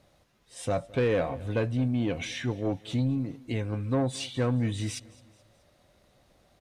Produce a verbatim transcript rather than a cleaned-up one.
Sa père Vladimir Churokhine est un ancien musicien.